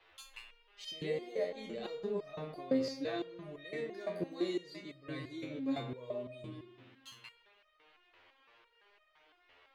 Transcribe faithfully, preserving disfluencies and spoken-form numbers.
Sheria inatoka kwa Waislamu kulenga kumwenzi Ibrahimu babu wa waumini.